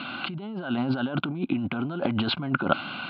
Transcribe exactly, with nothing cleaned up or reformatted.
कितेंय जालें जाल्यार तुमी इंटरनल एडजस्टमेंट करा.